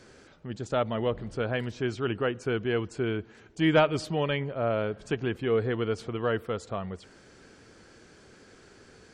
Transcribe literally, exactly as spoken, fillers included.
Let me just add my welcome to Hamish. It's really great to be able to do that this morning, uh, particularly if you're here with us for the very first time. With